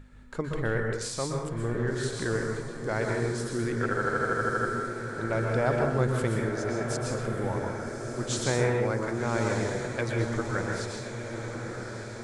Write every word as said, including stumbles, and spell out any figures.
Compare it to some familiar spirit guiding us through the earth, and I dabbled my fingers in its tepid water, which sang like a naiad as we progressed.